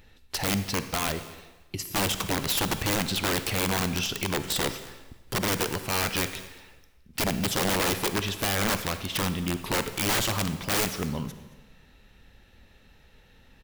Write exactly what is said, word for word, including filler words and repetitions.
tainted by his first couple of the sub appearances where he came on and just he looked sort of probably a bit lethargic, didn't sort of know where he fit, which is fair enough, like he's joined a new club. He also hadn't played for a month.